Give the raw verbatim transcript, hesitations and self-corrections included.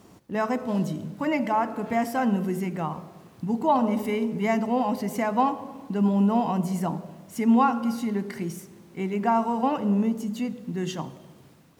leur répondit, « Prenez garde que personne ne vous égare. Beaucoup, en effet, viendront en se servant de mon nom en disant, « C'est moi qui suis le Christ », et ils égareront une multitude de gens.